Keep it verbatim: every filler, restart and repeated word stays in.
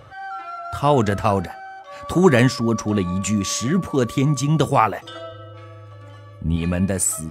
掏着掏着，突然说出了一句石破天惊的话来：“你们的死